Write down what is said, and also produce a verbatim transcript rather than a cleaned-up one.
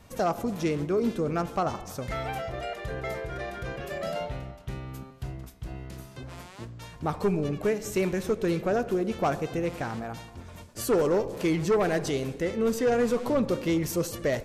Stava fuggendo intorno al palazzo. Ma comunque sempre sotto le inquadrature di qualche telecamera. Solo che il giovane agente non si era reso conto che il sospetto